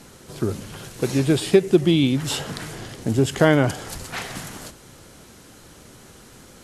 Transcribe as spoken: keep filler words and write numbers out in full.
through it. But you just hit the beads and just kind of